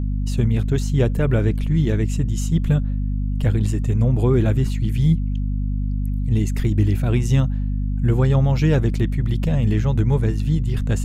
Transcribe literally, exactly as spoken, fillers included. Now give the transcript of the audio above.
Ils se mirent aussi à table avec lui et avec ses disciples, car ils étaient nombreux et l'avaient suivi. Les scribes et les pharisiens, le voyant manger avec les publicains et les gens de mauvaise vie, dirent à